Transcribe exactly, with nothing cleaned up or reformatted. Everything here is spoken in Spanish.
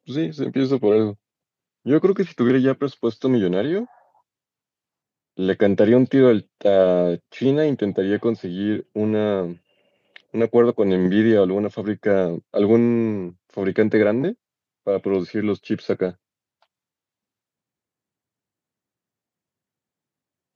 Pues sí, se empieza por algo. Yo creo que si tuviera ya presupuesto millonario, le cantaría un tiro al- a China, intentaría conseguir una, un acuerdo con Nvidia o alguna fábrica, algún fabricante grande para producir los chips acá.